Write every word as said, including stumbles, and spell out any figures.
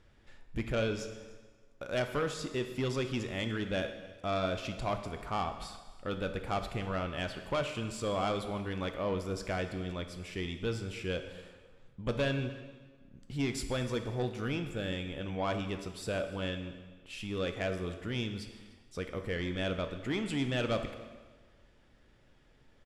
Because at first it feels like he's angry that uh, she talked to the cops, or that the cops came around and asked her questions. So I was wondering, like, oh, is this guy doing like some shady business shit? But then he explains like the whole dream thing and why he gets upset when she like has those dreams. It's like, okay, are you mad about the dreams, or are you mad about the